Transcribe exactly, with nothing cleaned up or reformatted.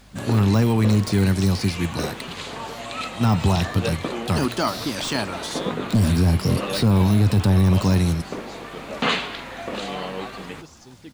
We're gonna lay what we need to, and everything else needs to be black. Not black, but like dark. No, dark, yeah, shadows. Yeah, exactly. So we got that dynamic lighting. And